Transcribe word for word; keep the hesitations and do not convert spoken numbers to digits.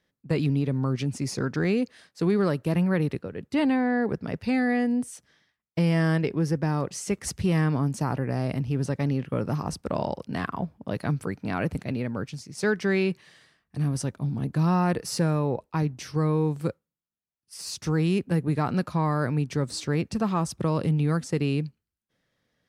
that you need emergency surgery. So we were like getting ready to go to dinner with my parents. And it was about six p.m. on Saturday. And he was like, I need to go to the hospital now. Like, I'm freaking out. I think I need emergency surgery. And I was like, oh my God. So I drove straight, like we got in the car and we drove straight to the hospital in New York City.